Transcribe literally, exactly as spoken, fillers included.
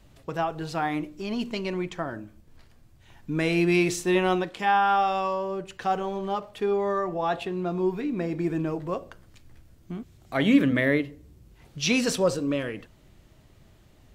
without desiring anything in return. Maybe sitting on the couch, cuddling up to her, watching a movie, maybe The Notebook. Hmm? Are you even married? Jesus wasn't married.